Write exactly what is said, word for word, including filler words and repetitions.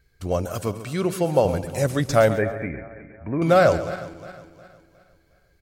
One of a beautiful moment every time they see it. Blue Nile.